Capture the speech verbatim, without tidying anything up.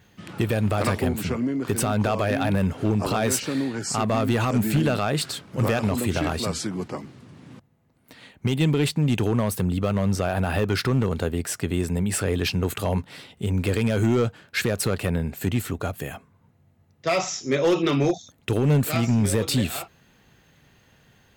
Wir werden weiterkämpfen. Wir zahlen dabei einen hohen Preis, aber wir haben viel erreicht und werden noch viel erreichen. Medien berichten, die Drohne aus dem Libanon sei eine halbe Stunde unterwegs gewesen im israelischen Luftraum, in geringer Höhe, schwer zu erkennen für die Flugabwehr. Drohnen fliegen sehr tief.